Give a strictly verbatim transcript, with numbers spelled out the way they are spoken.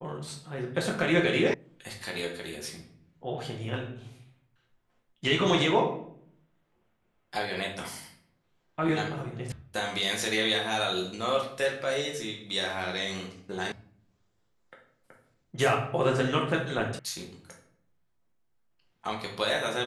Burns Island. ¿Eso es Caribe Caribe? Es Caribe, Caribe, sí. Oh, genial. ¿Y ahí cómo llego? Avioneta. Avión, Tam- avioneta. También sería viajar al norte del país y viajar en lancha. Ya, o desde el norte en lancha. Sí. Aunque puedes hacer